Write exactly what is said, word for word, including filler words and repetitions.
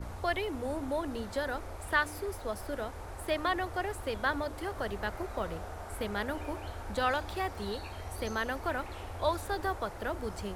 ପରେ ମୁଁ ମୋ ନିଜର ଶାଶୁ ଶ୍ୱଶୁର ସେମାନଙ୍କର ସେବା ମଧ୍ୟ କରିବାକୁ ପଡ଼େ, ସେମାନଙ୍କୁ ଜଳଖିଆ ଦିଏ, ସେମାନଙ୍କର ଔଷଧପତ୍ର ବୁଝେ।